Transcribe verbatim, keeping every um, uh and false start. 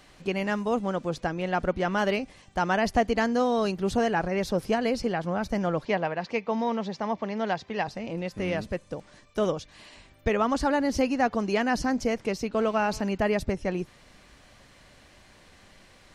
Quieren ambos, bueno, pues también la propia madre. Tamara está tirando incluso de las redes sociales y las nuevas tecnologías. La verdad es que cómo nos estamos poniendo las pilas, ¿eh? en este mm. aspecto, todos. Pero vamos a hablar enseguida con Diana Sánchez, que es psicóloga sanitaria especializada